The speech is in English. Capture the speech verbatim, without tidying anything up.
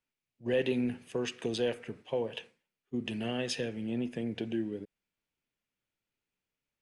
Redding first goes after Poet, who denies having anything to do with it.